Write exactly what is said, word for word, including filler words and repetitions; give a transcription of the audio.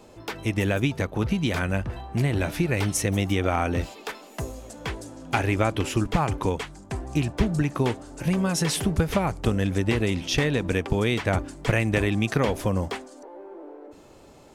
e della vita quotidiana nella Firenze medievale. Arrivato sul palco, il pubblico rimase stupefatto nel vedere il celebre poeta prendere il microfono.